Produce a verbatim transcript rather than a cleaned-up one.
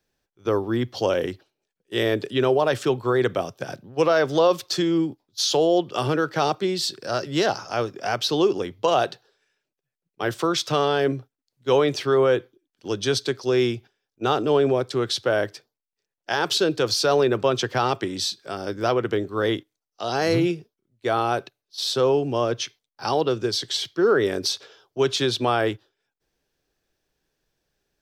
the replay. And you know what? I feel great about that. Would I have loved to sold one hundred copies? Uh, yeah, I would, absolutely. But my first time going through it logistically, not knowing what to expect, absent of selling a bunch of copies, uh, that would have been great. I mm-hmm. got so much out of this experience, which is my